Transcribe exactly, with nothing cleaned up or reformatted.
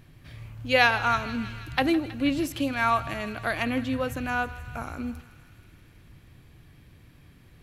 Yeah, um, I think we just came out and our energy wasn't up. Um,